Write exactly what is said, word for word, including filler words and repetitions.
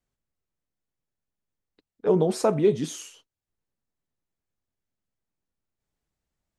Eu não sabia disso.